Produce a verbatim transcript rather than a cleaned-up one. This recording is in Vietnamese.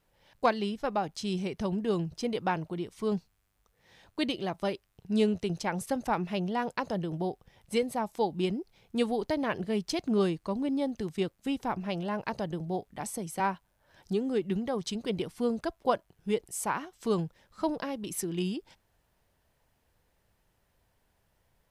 quản lý và bảo trì hệ thống đường trên địa bàn của địa phương. Quy định là vậy, nhưng tình trạng xâm phạm hành lang an toàn đường bộ diễn ra phổ biến, nhiều vụ tai nạn gây chết người có nguyên nhân từ việc vi phạm hành lang an toàn đường bộ đã xảy ra. Những người đứng đầu chính quyền địa phương cấp quận, huyện, xã, phường không ai bị xử lý